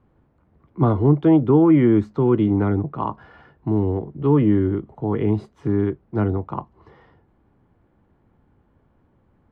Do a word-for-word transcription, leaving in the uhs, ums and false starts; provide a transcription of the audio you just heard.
まあ、本当にどういうストーリーになるのか、もうどういうこう演出になるのか、